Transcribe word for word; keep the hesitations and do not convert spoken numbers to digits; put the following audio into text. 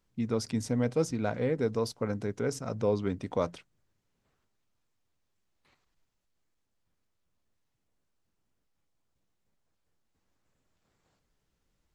y dos quince metros, y la E de dos cuarenta y tres a dos veinticuatro.